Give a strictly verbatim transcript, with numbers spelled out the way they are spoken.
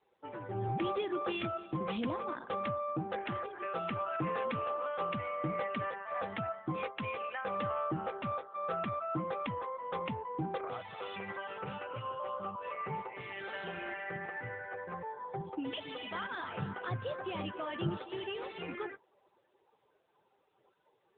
DJ Rupesh भेलावा recording studio.